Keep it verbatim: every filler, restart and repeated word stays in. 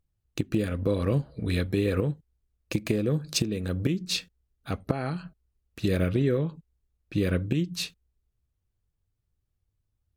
ki pyera aboro wiye abiro kikelo ciling abic, apar, pyera aryo, pyera abic